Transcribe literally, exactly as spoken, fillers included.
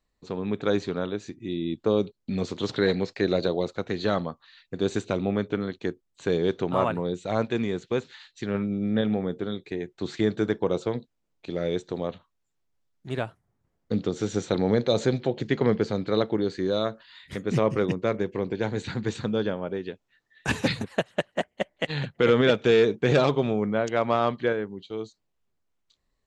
somos muy tradicionales y, y todos nosotros creemos que la ayahuasca te llama. Entonces está el momento en el que se debe Ah, tomar, vale. no es antes ni después, sino en el momento en el que tú sientes de corazón que la debes tomar. Mira. Entonces, hasta el momento, hace un poquitico me empezó a entrar la curiosidad, empezaba a preguntar, de pronto ya me está empezando a llamar ella. Pero mira, te, te he dado como una gama amplia de muchos